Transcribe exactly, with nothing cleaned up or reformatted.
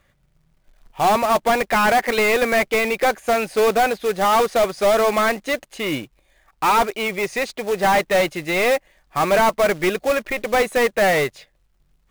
हम अपन कारक लेल मैकेनिकक संशोधन सुझाव सबसँ रोमांचित छी। आब ई विशिष्ट बुझाइत अछि जे हमरा पर बिल्कुल फिट बैसैत अछि।